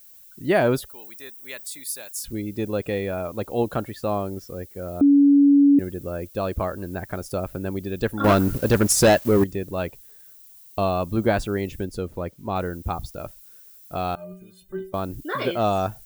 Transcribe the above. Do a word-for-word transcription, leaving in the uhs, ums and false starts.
Yeah, it was cool. We did. We had two sets. We did like a uh, like old country songs, like uh, you know, we did like Dolly Parton and that kind of stuff, and then we did a different one, a different set where we did like uh, bluegrass arrangements of like modern pop stuff, uh, which was pretty fun. Nice. Uh,